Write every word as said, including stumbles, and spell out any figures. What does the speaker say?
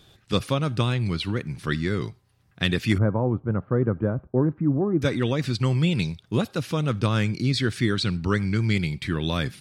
The Fun of Dying was written for you. And if you have always been afraid of death, or if you worry that your life has no meaning, let The Fun of Dying ease your fears and bring new meaning to your life.